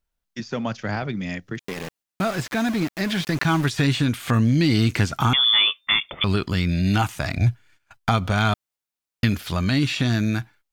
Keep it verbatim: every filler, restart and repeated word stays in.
you so much for having me. I appreciate it. Well, it's going to be an interesting conversation for me because I know absolutely nothing about inflammation